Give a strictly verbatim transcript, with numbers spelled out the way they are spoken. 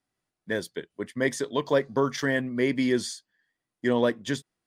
Nesbitt, which makes it look like Bertrand maybe is, you know, like just